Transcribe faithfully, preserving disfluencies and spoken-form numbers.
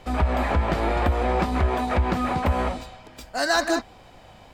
And I could